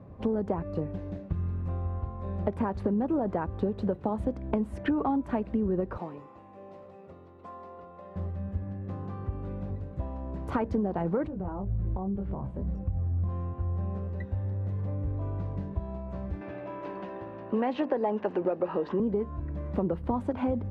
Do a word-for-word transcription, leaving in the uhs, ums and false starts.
Middle adapter. Attach the middle adapter to the faucet and screw on tightly with a coin. Tighten the diverter valve on the faucet. Measure the length of the rubber hose needed from the faucet head